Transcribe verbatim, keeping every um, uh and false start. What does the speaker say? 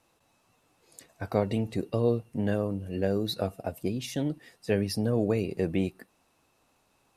According to all known laws of aviation, there is no way a big